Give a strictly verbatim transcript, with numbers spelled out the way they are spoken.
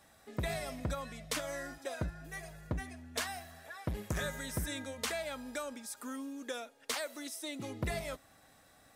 day I'm gonna be turned up. Every single day I'm gonna be screwed up. Every single day I'm